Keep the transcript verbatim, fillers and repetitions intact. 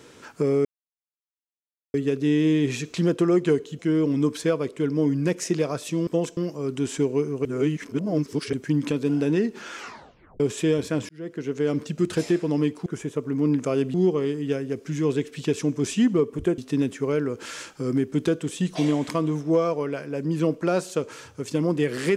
Euh, il y a des climatologues qui on observe actuellement une accélération, je pense, de ce redeuil depuis une quinzaine d'années. C'est un sujet que j'avais un petit peu traité pendant mes cours, que c'est simplement une variabilité. Et il y a, il y a plusieurs explications possibles, peut-être naturelle, mais peut-être aussi qu'on est en train de voir la, la mise en place finalement des